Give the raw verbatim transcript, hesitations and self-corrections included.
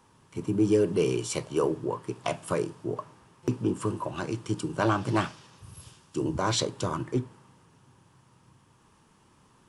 Thế thì bây giờ để xét dấu của cái f phẩy của x bình phương cộng hai x thì chúng ta làm thế nào? Chúng ta sẽ chọn x